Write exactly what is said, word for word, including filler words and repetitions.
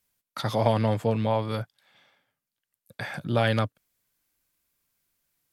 kanske ha någon form av line-up